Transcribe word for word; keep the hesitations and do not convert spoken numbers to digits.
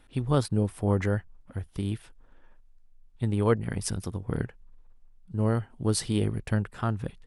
He was no forger or thief in the ordinary sense of the word, nor was he a returned convict.